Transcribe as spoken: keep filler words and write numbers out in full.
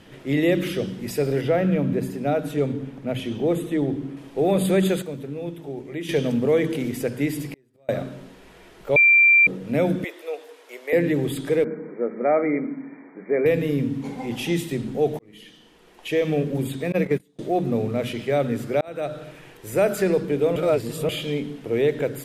i ljepšom i sadržajnijom destinacijom naših gostiju u ovom svečarskom trenutku lišenom brojki i statistike izdvaja kao neupitnu i mjerljivu skrb za zdravijim, zelenijim i čistim okoliš, čemu uz energetsku obnovu naših javnih zgrada zacijelo pridonosi projekat